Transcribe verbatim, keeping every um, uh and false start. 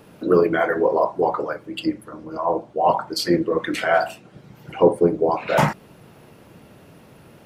It really mattered what walk of life we came from. We all walk the same broken path and hopefully walk that